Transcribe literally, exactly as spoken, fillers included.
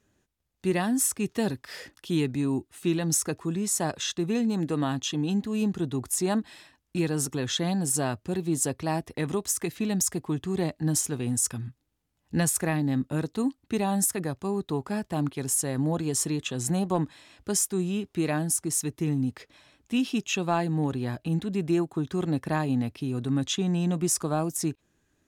Piranski trg, ki je bil filmska kulisa številnim domačim in tujim produkcijam, je razglašen za prvi zaklad evropske filmske kulture na Slovenskem. Na skrajnem rtu Piranskega polotoka, tam, kjer se morje sreča z nebom, pa stoji Piranski svetilnik, tihi čuvaj morja in tudi del kulturne krajine, ki jo domačini in obiskovalci